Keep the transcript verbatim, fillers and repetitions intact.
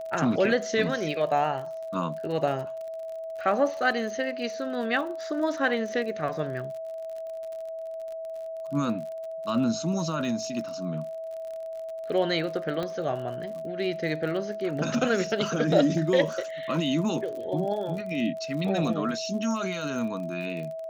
아, 좀 원래 이렇게, 음, 질문이 이거다. 어, 그거다. 다섯 살인 슬기 스무 명, 스무 살인 슬기 다섯 명. 그러면 나는 스무 살인 슬기 다섯 명. 그러네, 이것도 밸런스가 안 맞네. 우리 되게 밸런스 게임 못하는 편인 것 같아. 아니, 이거, 아니, 이거 어, 굉장히 재밌는 건데, 어. 원래 신중하게 해야 되는 건데,